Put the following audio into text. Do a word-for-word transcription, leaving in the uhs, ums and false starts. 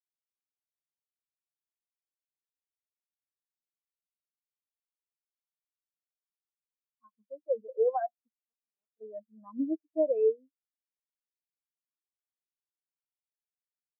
Ah, com certeza. Eu acho que, por exemplo, não me recuperei